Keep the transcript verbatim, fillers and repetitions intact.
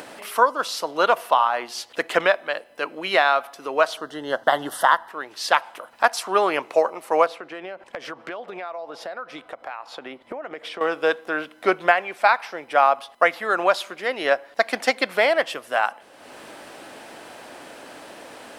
It further solidifies the commitment that we have to the West Virginia manufacturing sector. That's really important for West Virginia. As you're building out all this energy capacity, you want to make sure that there's good manufacturing jobs right here in West Virginia that can take advantage of that.